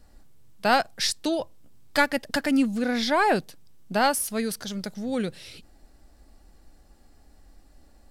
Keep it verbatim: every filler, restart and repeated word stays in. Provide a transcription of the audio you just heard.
да, что, как, это, как они выражают, да, свою, скажем так, волю.